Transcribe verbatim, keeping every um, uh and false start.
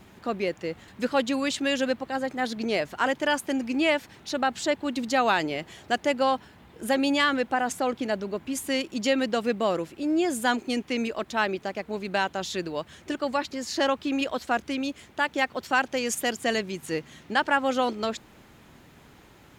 kobiety. Wychodziłyśmy, żeby pokazać nasz gniew, ale teraz ten gniew trzeba przekuć w działanie. Dlatego zamieniamy parasolki na długopisy, idziemy do wyborów i nie z zamkniętymi oczami, tak jak mówi Beata Szydło, tylko właśnie z szerokimi, otwartymi, tak jak otwarte jest serce lewicy na praworządność,